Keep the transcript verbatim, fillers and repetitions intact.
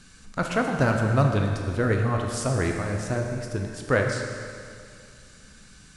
I've travelled down from London into the very heart of Surrey by a South Eastern express.